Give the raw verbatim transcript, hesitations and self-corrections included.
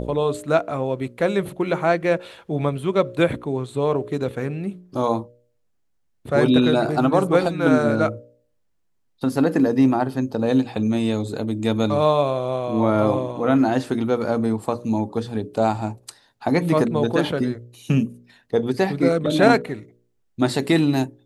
وخلاص، لا هو بيتكلم في كل حاجة وممزوجة بضحك وهزار وكده، فاهمني؟ اه. فانت وال... كان انا برضو بالنسبة بحب لنا لا. المسلسلات القديمة، عارف انت، ليالي الحلمية وذئاب الجبل و... اه اه. ولن أعيش في جلباب أبي وفاطمة والكشري بتاعها. الحاجات دي كانت فاطمة بتحكي وكشري. كانت بتحكي، وده تتكلم مشاكل. مشاكلنا